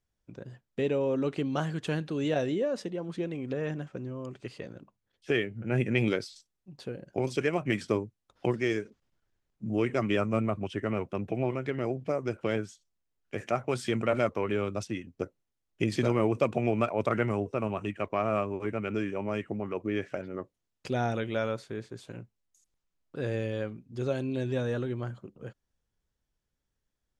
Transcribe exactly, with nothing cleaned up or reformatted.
¿entendés? Pero lo que más escuchas en tu día a día sería música en inglés, en español, ¿qué género? Sí, en, en inglés. Sí. O sería más mixto, porque voy cambiando en las músicas, me gustan. Pongo una que me gusta, después estás pues siempre aleatorio en la siguiente. Y si no me Claro, gusta, pongo una, otra que me gusta nomás y capaz voy cambiando de idioma y como loco y de género. claro, claro, sí, sí, sí. Eh, yo también en el día a día lo que más escu-